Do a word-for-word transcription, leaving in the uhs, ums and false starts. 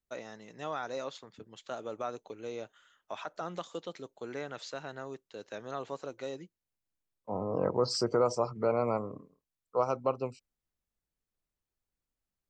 يعني ناوي على ايه اصلا في المستقبل بعد الكلية؟ او حتى عندك خطط للكلية نفسها ناوي ت- تعملها الفترة الجاية دي؟ يعني بص كده يا صاحبي، يعني انا الواحد برضه مش